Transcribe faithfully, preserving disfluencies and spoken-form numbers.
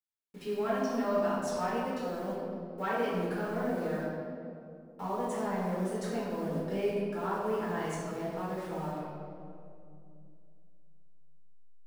If you wanted to know about Spotty the Turtle, why didn't you come earlier? All the time there was a twinkle in the big, goggly eyes of Grandfather Frog.